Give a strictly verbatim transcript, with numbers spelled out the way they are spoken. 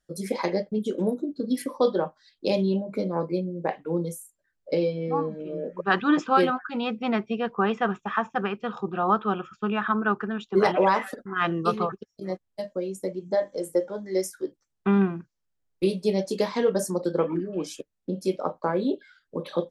تضيفي حاجات من دي، وممكن تضيفي خضرة، يعني ممكن عودين بقدونس، ممكن آآ البقدونس هو اللي كده. ممكن يدّي نتيجة كويسة، بس حاسة بقية الخضروات والّا فاصوليا حمرا وكده مش تبقى لأ، لايقة وعارفة مع إيه اللي البطاطس. بيدّي نتيجة كويسة جدًا؟ الزيتون الأسود، إمم. بيدّي نتيجة حلوة بس ما تضربيهوش، أنتِ تقطّعيه وتحطيه